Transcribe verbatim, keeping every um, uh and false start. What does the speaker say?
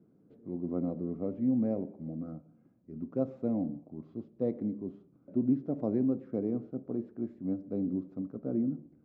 o governador Jorginho Melo, como na educação, cursos técnicos. Tudo isso está fazendo a diferença para esse crescimento da indústria de Santa Catarina.